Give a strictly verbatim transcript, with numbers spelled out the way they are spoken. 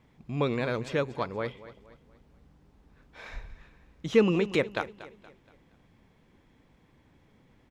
มึงนั่นแหละต้องเชื่อกูก่อนเว้ยไอ้เชื่อมึงไม่เก็บอ่ะ